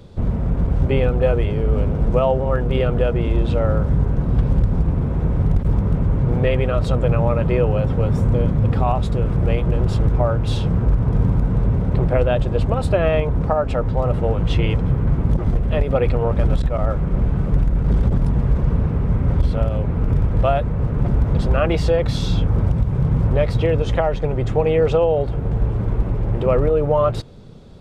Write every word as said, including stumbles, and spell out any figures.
B M W, and well-worn B M Ws are maybe not something I want to deal with, with the, the cost of maintenance and parts. Compare that to this Mustang, parts are plentiful and cheap. Anybody can work on this car. So, but it's a ninety-six. Next year this car is going to be twenty years old. Do I really want